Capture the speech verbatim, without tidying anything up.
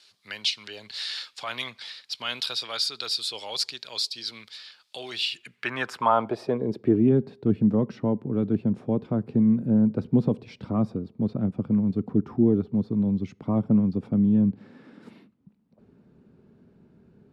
Menschen wären. Vor allen Dingen ist mein Interesse, weißt du, dass es so rausgeht aus diesem, oh, ich bin jetzt mal ein bisschen inspiriert durch einen Workshop oder durch einen Vortrag hin. Äh, das muss auf die Straße, es muss einfach in unsere Kultur, das muss in unsere Sprache, in unsere Familien.